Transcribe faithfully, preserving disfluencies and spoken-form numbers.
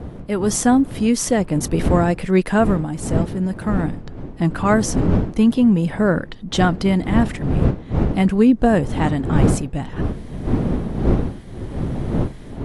It was some few seconds before I could recover myself in the current, and Carson, thinking me hurt, jumped in after me, and we both had an icy bath.